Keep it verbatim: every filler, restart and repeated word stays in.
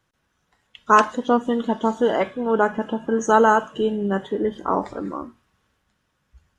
Bratkartoffeln, Kartoffelecken oder Kartoffelsalat gehen natürlich auch immer.